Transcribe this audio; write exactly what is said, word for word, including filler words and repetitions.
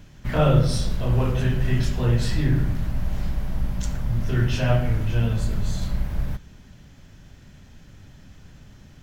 because of what t- takes place here in the third chapter of Genesis.